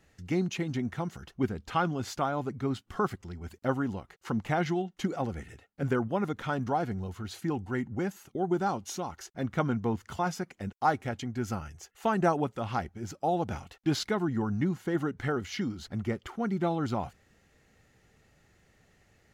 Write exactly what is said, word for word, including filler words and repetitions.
Game-changing comfort with a timeless style that goes perfectly with every look, from casual to elevated. And their one-of-a-kind driving loafers feel great with or without socks and come in both classic and eye-catching designs. Find out what the hype is all about. Discover your new favorite pair of shoes and get twenty dollars off.